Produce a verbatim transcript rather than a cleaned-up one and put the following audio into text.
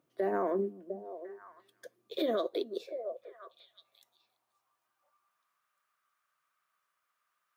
down, down to Italy.